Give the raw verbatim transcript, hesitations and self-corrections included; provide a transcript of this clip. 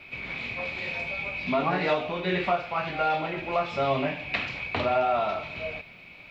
Esse material todo ele faz parte da manipulação, né? Pra